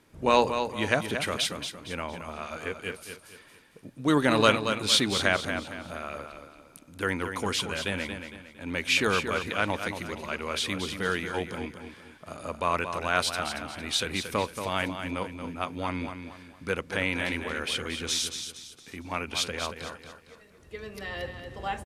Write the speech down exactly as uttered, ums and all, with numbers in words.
Well, well you have you to have trust them. You know, uh, if, if we were going to let it, let it see what happened uh, during the course of that inning and make sure, but he, I don't think he would lie to us. He was very open uh, about it the last time, and he said he felt fine, no, not one bit of pain anywhere, so he just he wanted to stay out there. Given that the last